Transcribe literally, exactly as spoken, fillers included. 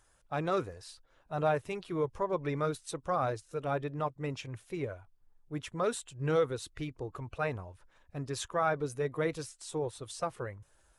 I know this, and I think you were probably most surprised that I did not mention fear, which most nervous people complain of and describe as their greatest source of suffering.